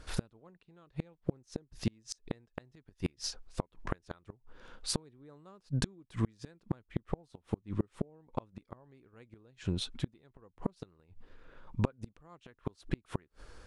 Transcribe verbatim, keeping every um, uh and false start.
that one cannot help one's sympathies and antipathies, thought Prince Andrew, so it will not do to resent my proposal for the reform of the army regulations to the Emperor personally, but the project will speak for it.